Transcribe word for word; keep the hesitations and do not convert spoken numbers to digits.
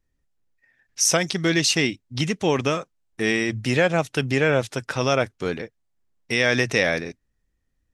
Sanki böyle şey gidip orada e, birer hafta birer hafta kalarak böyle eyalet eyalet.